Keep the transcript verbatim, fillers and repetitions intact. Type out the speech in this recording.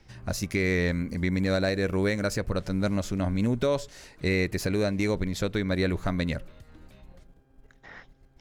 Así que bienvenido al aire, Rubén, gracias por atendernos unos minutos. Eh, te saludan Diego Penisoto y María Luján Beñer.